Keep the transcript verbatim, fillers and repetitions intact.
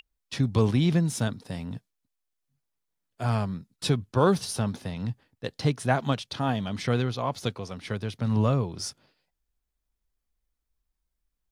to believe in something, um, to birth something that takes that much time. I'm sure there was obstacles. I'm sure there's been lows.